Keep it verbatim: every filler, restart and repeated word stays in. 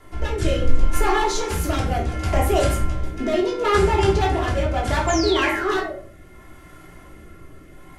सहर्ष स्वागत. तसेच दैनिक ज्ञानभरेच्या दहाव्या वर्धापन दिनास